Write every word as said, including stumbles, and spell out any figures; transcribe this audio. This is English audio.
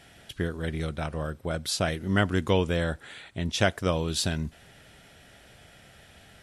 spirit radio dot org website. Remember to go there and check those. And